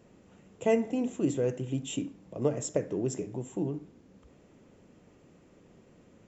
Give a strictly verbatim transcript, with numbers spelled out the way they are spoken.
canteen food is relatively cheap but not expect to always get good food